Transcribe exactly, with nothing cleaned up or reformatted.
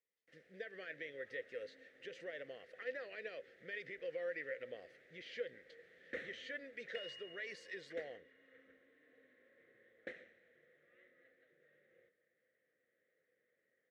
Never mind being ridiculous. Just write them off. I know, I know. Many people have already written them off. You shouldn't. You shouldn't because the race is long.